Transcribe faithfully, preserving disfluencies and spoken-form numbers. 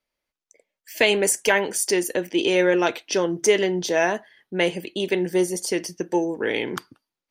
Famous gangsters of the era like John Dillinger may have even visited the ballroom.